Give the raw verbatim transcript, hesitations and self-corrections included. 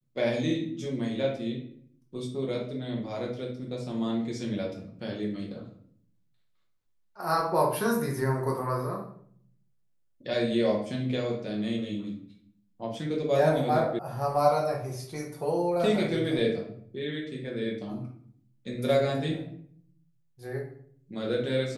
पहली जो महिला थी उसको रत्न भारत रत्न का सम्मान किसे मिला था, पहली महिला। आप ऑप्शंस दीजिए हमको थोड़ा सा। यार ये ऑप्शन क्या होता है, नहीं नहीं नहीं, ऑप्शन का तो बात ही यार नहीं होता फिर। हमारा हमारा ना हिस्ट्री थोड़ा ठीक सा है फिर भी वीक है। देता हूँ, फिर भी ठीक है दे देता हूँ। इंदिरा गांधी, जी। Mother Teresa,